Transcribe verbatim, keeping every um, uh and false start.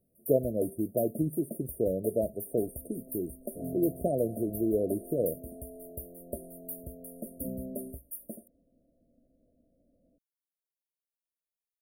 dominated by people's concern about the false teachers who were challenging the early church.